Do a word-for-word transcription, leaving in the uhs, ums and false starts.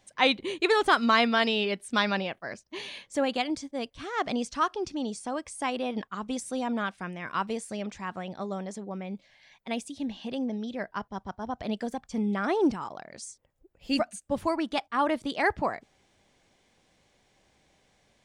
I even though it's not my money, it's my money at first. So I get into the cab and he's talking to me and he's so excited. And obviously I'm not from there. Obviously I'm traveling alone as a woman. And I see him hitting the meter up, up, up, up, up. And it goes up to nine dollars he, for, before we get out of the airport.